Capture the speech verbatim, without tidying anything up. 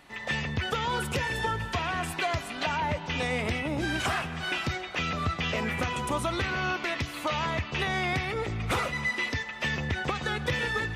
Those kids were fast as lightning. Ha! In fact, it was a little bit frightening.